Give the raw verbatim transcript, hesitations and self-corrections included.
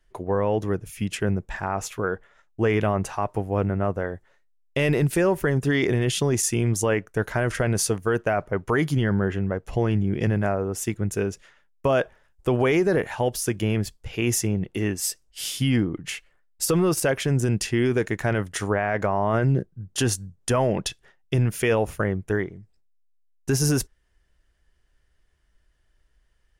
world where the future and the past were laid on top of one another. And in Fatal Frame three, it initially seems like they're kind of trying to subvert that by breaking your immersion, by pulling you in and out of those sequences. But the way that it helps the game's pacing is huge. Some of those sections in two that could kind of drag on just don't in Fatal Frame three. This is